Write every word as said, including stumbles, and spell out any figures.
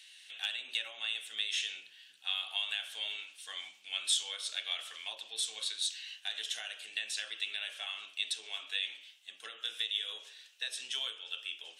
I didn't get all my information uh, on that phone from one source. I got it from multiple sources. I just try to condense everything that I found into one thing and put up a video that's enjoyable to people.